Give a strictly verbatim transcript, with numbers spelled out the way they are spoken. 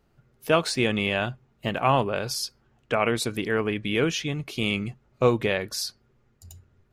Thelxionoea and Aulis, daughters of the early Boeotian king Ogyges.